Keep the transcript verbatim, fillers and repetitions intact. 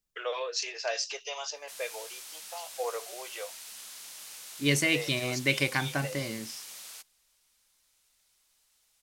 Lo, sí, ¿sabes qué tema se me pegó ahorita? Orgullo. ¿Y ese de de quién, de qué Justin cantante Bieber. es?